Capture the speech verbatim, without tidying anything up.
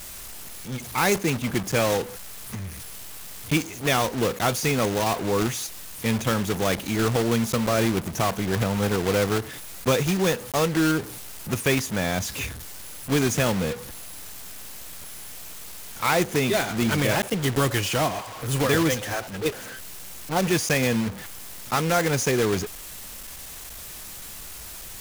I think you could tell. He now look. I've seen a lot worse in terms of like ear holding somebody with the top of your helmet or whatever. But he went under the face mask with his helmet. I think. Yeah, the I mean, guy, I think he broke his jaw. This is what I think happened. It, I'm just saying. I'm not going to say there was